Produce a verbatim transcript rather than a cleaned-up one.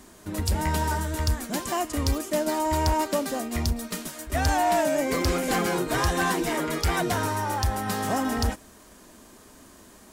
Ngathatha uhle bakho mntwana yeah